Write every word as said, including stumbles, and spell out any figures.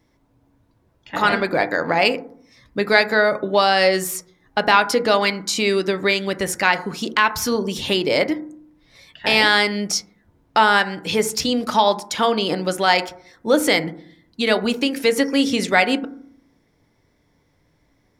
Okay. Conor McGregor, right? McGregor was about to go into the ring with this guy who he absolutely hated. Okay. And um, his team called Tony and was like, listen, you know, we think physically he's ready.